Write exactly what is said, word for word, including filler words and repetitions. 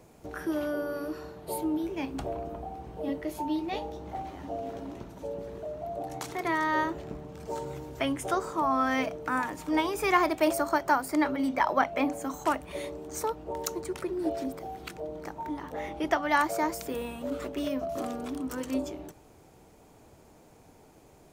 Ke sembilan. Yang ke sembilan kita ada. Tada! Pencil hot. Ah, sebenarnya saya dah ada pencil hot tau. Saya nak beli dark white pencil hot. So, jumpa ni je. Tapi tak apalah. Dia tak boleh asing-asing. Tapi, um, boleh je.